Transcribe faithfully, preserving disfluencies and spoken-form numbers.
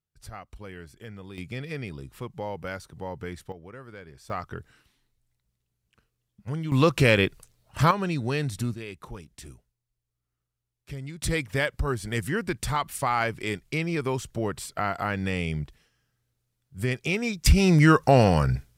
top players in the league, in any league, football, basketball, baseball, whatever that is, soccer. When you look at it, how many wins do they equate to? Can you take that person? If you're the top five in any of those sports I, I named, then any team you're on